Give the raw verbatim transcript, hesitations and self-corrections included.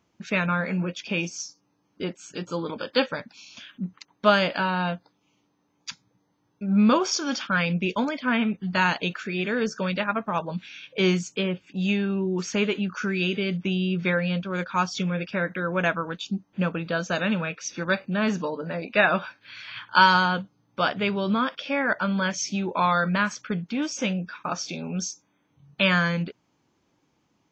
fan art, in which case it's it's a little bit different. But uh, most of the time, the only time that a creator is going to have a problem is if you say that you created the variant or the costume or the character or whatever, which nobody does that anyway, because if you're recognizable, then there you go. Uh, but they will not care unless you are mass producing costumes and